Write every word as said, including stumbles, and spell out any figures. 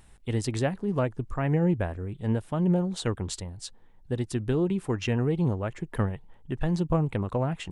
It is exactly like the primary battery in the fundamental circumstance that its ability for generating electric current depends upon chemical action.